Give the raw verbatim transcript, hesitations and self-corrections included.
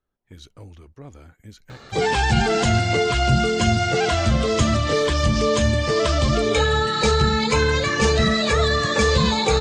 His older brother is actor.